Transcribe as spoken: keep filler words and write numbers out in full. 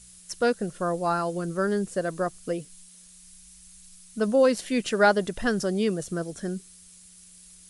spoken for a while when Vernon said abruptly, "The boy's future rather depends on you, Miss Middleton."